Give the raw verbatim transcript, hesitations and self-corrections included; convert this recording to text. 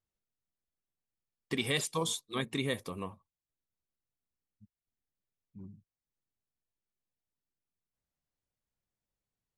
Trigestos, no es trigestos, no. Mm.